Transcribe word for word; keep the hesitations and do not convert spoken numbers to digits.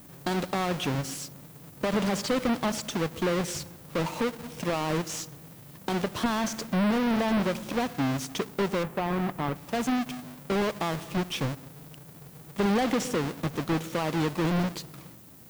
and arduous, but it has taken us to a place where hope thrives, and the past no longer threatens to overwhelm our present or our future. The legacy of the Good Friday Agreement